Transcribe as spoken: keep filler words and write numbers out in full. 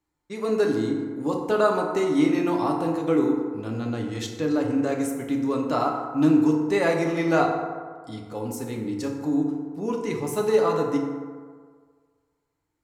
ಜೀವನದಲ್ಲಿ ಒತ್ತಡ ಮತ್ತೆ ಏನೇನೋ ಆತಂಕಗಳು ನನ್ನನ್ನ ಎಷ್ಟೆಲ್ಲ ಹಿಂದಾಗಿಸ್ಬಿಟ್ಟಿದ್ವು ಅಂತ ನಂಗ್ ಗೊತ್ತೇ ಆಗಿರ್ಲಿಲ್ಲ. ಈ ಕೌನ್ಸೆಲಿಂಗ್ ನಿಜಕ್ಕೂ ಪೂರ್ತಿ ಹೊಸದೇ ಆದ ದಿಕ್